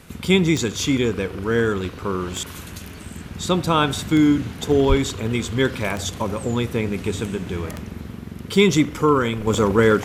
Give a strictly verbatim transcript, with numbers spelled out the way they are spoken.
Kenji's a cheetah that rarely purrs. Sometimes food, toys, and these meerkats are the only thing that gets him to do it. Kenji purring was a rare